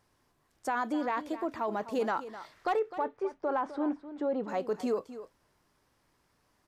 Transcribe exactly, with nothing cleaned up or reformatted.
चाँदी राखेको ठाउँमा थिएन। करिब पच्चीस तोला सुन चोरी भएको थियो।